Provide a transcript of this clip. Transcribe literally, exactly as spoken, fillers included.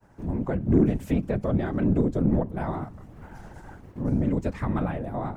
ผมก็ดู Netflix แต่ตอนนี้มันดูจนหมดแล้วอ่ะมันไม่รู้จะทำอะไรแล้วอ่ะ